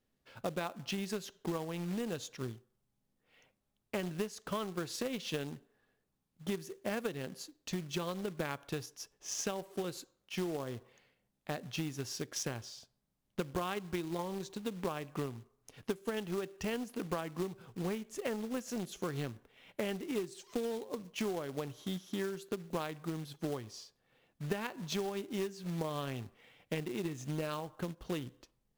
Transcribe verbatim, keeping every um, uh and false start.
about Jesus' growing ministry. And this conversation gives evidence to John the Baptist's selfless joy at Jesus' success. The bride belongs to the bridegroom. The friend who attends the bridegroom waits and listens for him and is full of joy when he hears the bridegroom's voice. That joy is mine, and it is now complete.